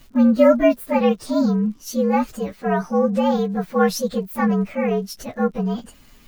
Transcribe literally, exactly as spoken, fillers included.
When Gilbert's letter came, she left it for a whole day before she could summon courage to open it.